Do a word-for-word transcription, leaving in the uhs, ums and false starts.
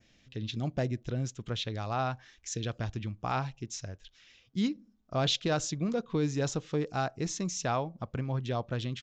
que a gente não pegue trânsito para chegar lá, que seja perto de um parque, etcétera. E eu acho que a segunda coisa, e essa foi a essencial, a primordial para a gente